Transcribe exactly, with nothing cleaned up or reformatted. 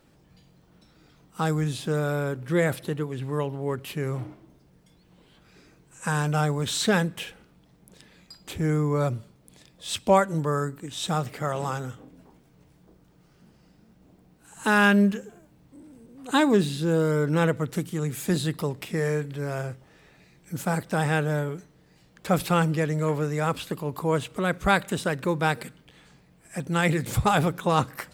I was uh, drafted, it was World War Two, and I was sent to uh, Spartanburg, South Carolina. And I was uh, not a particularly physical kid. Uh, in fact, I had a tough time getting over the obstacle course, but I practiced. I'd go back at, at night at five o'clock